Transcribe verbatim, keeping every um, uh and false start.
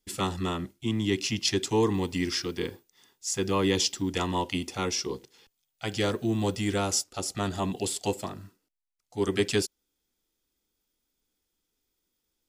فهمم این یکی چطور مدیر شده. صدایش تو دماغی تر شد. اگر او مدیر است پس من هم اسقفم. گربه که